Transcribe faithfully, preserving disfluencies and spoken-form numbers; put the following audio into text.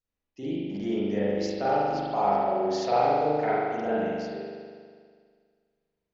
T. Gli intervistati sparano il sardo capitanese.